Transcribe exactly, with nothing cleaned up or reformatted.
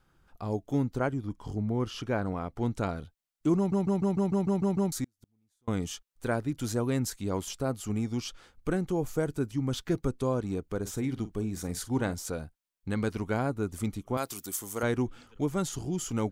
Ao contrário do que rumores chegaram a apontar, eu não, não, não, não, não, não, não, não, não preciso de munições, terá dito Zelensky aos Estados Unidos perante a oferta de uma escapatória para sair do país em segurança. Na madrugada de vinte e quatro de fevereiro, o avanço russo na